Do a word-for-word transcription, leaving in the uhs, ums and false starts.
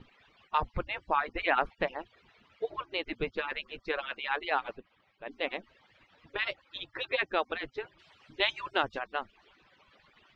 अपने फायदे आस्तै होरनें दे बेचारें गी चराने आह्ली आदत कन्नै में इक गै कमरे च नेईं होना चाह्न्नां।